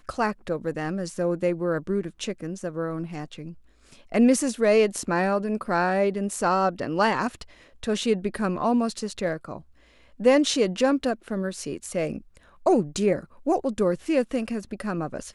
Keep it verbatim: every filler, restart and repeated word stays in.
clacked over them as though they were a brood of chickens of her own hatching. And Missus Ray had smiled and cried and sobbed and laughed till she had become almost hysterical. Then she had jumped up from her seat, saying, "Oh, dear, what will Dorothea think has become of us?